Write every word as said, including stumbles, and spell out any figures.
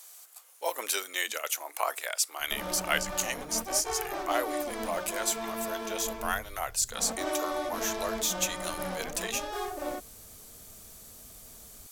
Welcome to the New Joshua Podcast. My name is Isaac Kamens. This is a bi-weekly podcast where my friend Jess O'Brien and I discuss internal martial arts, qigong, and meditation.